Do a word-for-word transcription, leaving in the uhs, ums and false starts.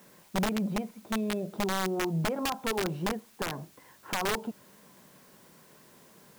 e ele disse que, que o dermatologista falou que